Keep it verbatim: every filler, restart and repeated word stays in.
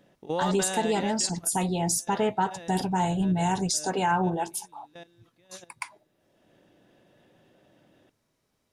Aldizkariaren sortzaileez pare bat berba egin behar historia hau ulertzeko.